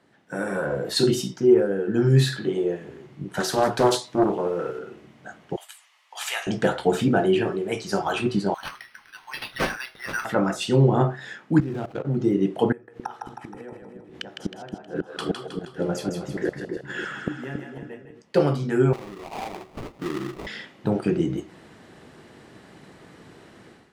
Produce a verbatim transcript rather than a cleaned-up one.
euh, solliciter euh, le muscle et euh, d'une façon intense pour, euh, pour, pour faire de l'hypertrophie, bah, les gens, les mecs, ils en rajoutent, ils en rajoutent. Des inflammations hein, ou, des, ou des, des problèmes articulaires, des cartilages, trop trop d'inflammation, tendineux, donc des, des